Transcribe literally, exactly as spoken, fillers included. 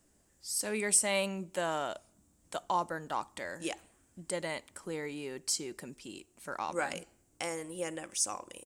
So you're saying the the Auburn doctor yeah. didn't clear you to compete for Auburn? Right. And he had never saw me.